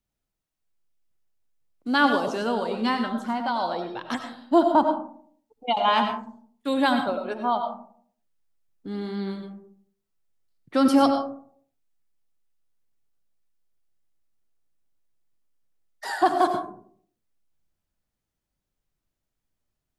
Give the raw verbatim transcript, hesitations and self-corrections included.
那我觉得我应该能猜到了一把。也来，竖上手指头。嗯，中秋。